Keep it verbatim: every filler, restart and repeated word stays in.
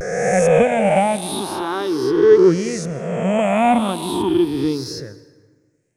Egoísmo é uma arma de sobrevivência.